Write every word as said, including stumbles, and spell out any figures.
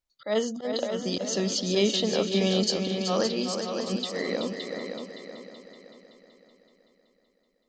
President of the Association of Municipalities of Ontario.